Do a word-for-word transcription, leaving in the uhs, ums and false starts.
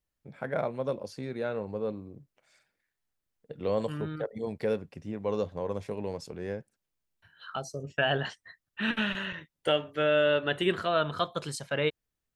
حاجة على المدى القصير يعني، والمدى ال- اللي هو نخرج مم، كام يوم كده بالكتير، برضه احنا ورانا شغل ومسؤوليات. حصل فعلا. طب آه، ما تيجي نخ- نخطط لسفرية.